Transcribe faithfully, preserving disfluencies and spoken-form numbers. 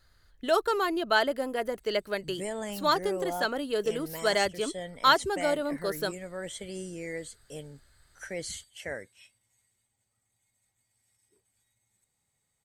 లోకమాన్య బాలగంగాధర్ తిలక్ వంటి స్వాతంత్ర్య సమరయోధులు స్వరాజ్యం, ఆత్మగౌరవం కోసం